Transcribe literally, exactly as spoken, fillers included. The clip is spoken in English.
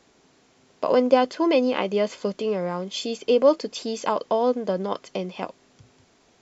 but when there are too many ideas floating around she is able to tease out all the knots and help